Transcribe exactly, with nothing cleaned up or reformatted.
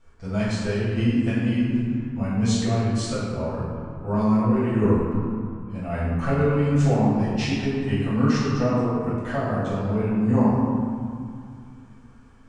The next day, he and Eve, my misguided stepdaughter, were on their way to Europe, and I am credibly informed they cheated a commercial traveler with cards on the way to New York.